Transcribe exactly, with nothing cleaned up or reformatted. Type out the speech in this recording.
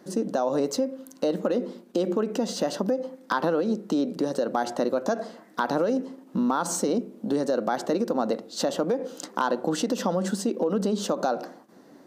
দেওয়া হয়েছে। এরপরে এই পরীক্ষা শেষ হবে আঠারোই তিন দুই হাজার বাইশ তারিখ, অর্থাৎ আঠারোই মার্চে দুই হাজার বাইশ তারিখে তোমাদের শেষ হবে। আর ঘোষিত সময়সূচি অনুযায়ী সকাল